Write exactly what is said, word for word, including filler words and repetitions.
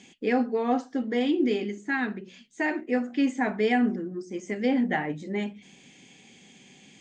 Eu gosto bem dele, sabe? Sabe, eu fiquei sabendo, não sei se é verdade, né?